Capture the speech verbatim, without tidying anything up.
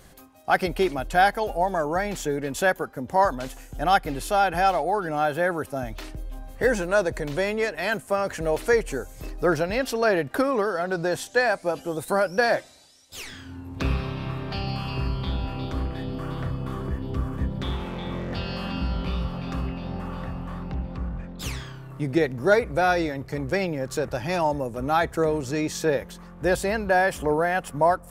I can keep my tackle or my rain suit in separate compartments, and I can decide how to organize everything. Here's another convenient and functional feature. There's an insulated cooler under this step up to the front deck. You get great value and convenience at the helm of a Nitro Z six. This in-dash Lowrance Mark